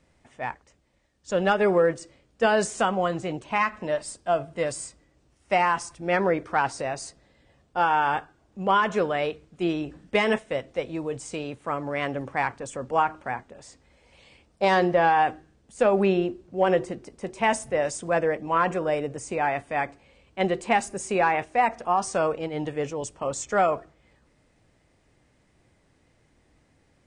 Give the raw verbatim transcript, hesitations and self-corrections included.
effect. So in other words, does someone's intactness of this fast memory process uh, modulate the benefit that you would see from random practice or block practice? And uh, so we wanted to, to test this, whether it modulated the C I effect, and to test the C I effect also in individuals post-stroke.